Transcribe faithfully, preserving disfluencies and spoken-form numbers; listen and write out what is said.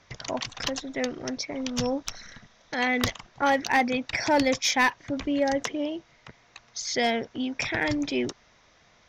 off because I don't want it anymore. And I've added colour chat for V I P, so you can do